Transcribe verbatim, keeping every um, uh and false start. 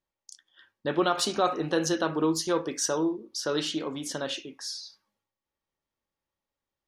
Nebo například intenzita budoucího pixelu se liší o více než x.